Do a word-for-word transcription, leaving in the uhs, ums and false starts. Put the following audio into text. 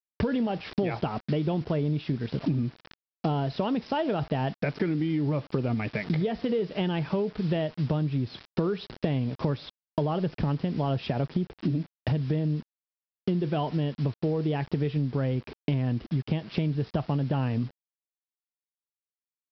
pretty much full yeah. stop. They don't play any shooters at all. Mm-hmm. Uh, so I'm excited about that. That's going to be rough for them, I think. Yes, it is, and I hope that Bungie's first thing, of course, a lot of this content, a lot of Shadowkeep, mm-hmm. had been in development before the Activision break, and you can't change this stuff on a dime.